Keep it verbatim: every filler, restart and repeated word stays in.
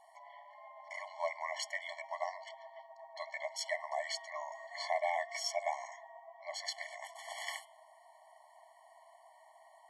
rumbo al monasterio de Podang, donde el anciano maestro Harak Salah nos espera.